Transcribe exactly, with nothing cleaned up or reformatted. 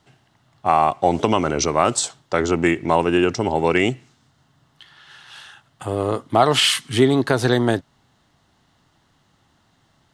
a on to má manažovať, takže by mal vedieť, o čom hovorí. Uh, Maroš Žilinka zrejme